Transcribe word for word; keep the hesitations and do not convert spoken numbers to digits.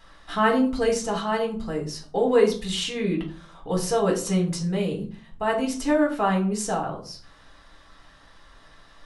hiding place to hiding place, always pursued, or so it seemed to me, by these terrifying missiles.